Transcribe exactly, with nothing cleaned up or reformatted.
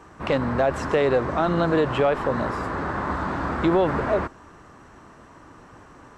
In that state of unlimited joyfulness, you will